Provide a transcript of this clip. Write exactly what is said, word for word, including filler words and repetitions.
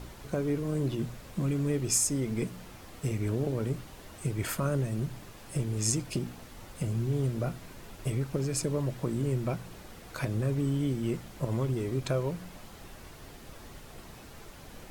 Birungi mulimu ebisiige, ebiwoole, ebifaananyi, emiziki, ennyimba, ebikozesebwa mu kuyimba, kannabiyiiye omuli ebitabo,